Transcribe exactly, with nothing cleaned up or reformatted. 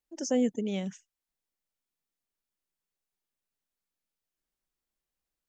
¿Cuántos años tenías?